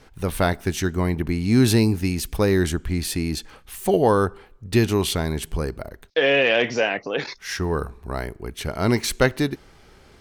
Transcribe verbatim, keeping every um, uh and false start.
the fact that you're going to be using these players or P Cs for digital signage playback. Yeah, exactly. Sure, right, which uh, unexpected.